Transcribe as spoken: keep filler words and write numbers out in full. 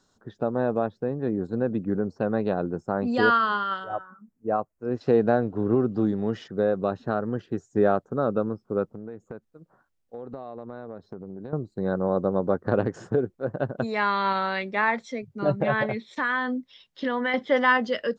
Kışlamaya başlayınca yüzüne bir gülümseme geldi. Sanki yap, Ya. yaptığı şeyden gurur duymuş ve başarmış hissiyatını adamın suratında hissettim. Orada ağlamaya başladım biliyor musun? Yani o adama bakarak sırf. Ya gerçekten yani sen kilometrelerce